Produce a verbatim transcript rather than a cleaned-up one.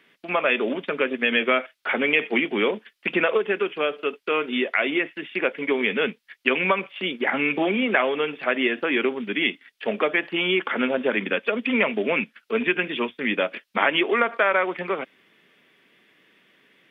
뿐만 아니라 오후장까지 매매가 가능해 보이고요. 특히나 어제도 좋았었던 이 아이에스씨 같은 경우에는 영망치 양봉이 나오는 자리에서 여러분들이 종가 배팅이 가능한 자리입니다. 점핑 양봉은 언제든지 좋습니다. 많이 올랐다라고 생각하시면